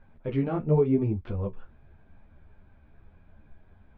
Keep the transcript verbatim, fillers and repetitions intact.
I do not know what you mean, Philip.